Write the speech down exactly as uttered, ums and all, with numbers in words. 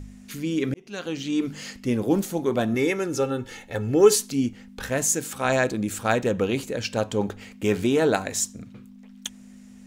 wie im Hitlerregime den Rundfunk übernehmen, sondern er muss die Pressefreiheit und die Freiheit der Berichterstattung gewährleisten.